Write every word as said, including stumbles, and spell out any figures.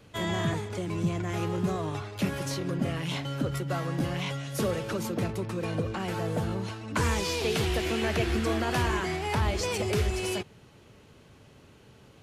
なんて見えないもの形もない言葉もないそれこそが僕らの愛だろう愛していたと嘆くのなら愛していると